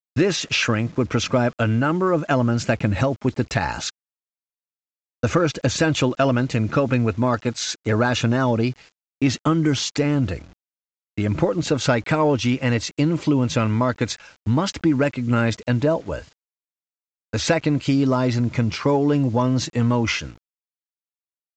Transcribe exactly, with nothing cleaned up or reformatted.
This shrink would prescribe a number of elements that can help with the task. The first essential element in coping with markets' irrationality is understanding. The importance of psychology and its influence on markets must be recognized and dealt with. The second key lies in controlling one's emotion.